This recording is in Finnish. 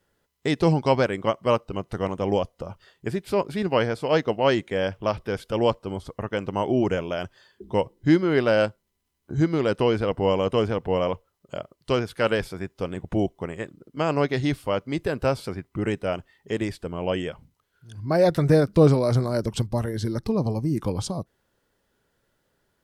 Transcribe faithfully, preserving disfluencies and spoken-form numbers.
ei tohon kaverin välttämättä kannata luottaa. Ja sitten siinä vaiheessa on aika vaikea lähteä sitä luottamusta rakentamaan uudelleen, kun hymyilee, hymyilee toisella puolella ja toisella puolella, ja toisessa kädessä sitten on niinku puukko, niin mä en oikein hiffaa, että miten tässä sitten pyritään edistämään lajia. Mä jätän teille toisenlaisen ajatuksen pariin, sillä tulevalla viikolla saat